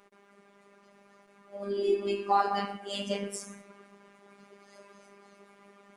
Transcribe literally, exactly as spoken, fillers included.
Only we call them agents.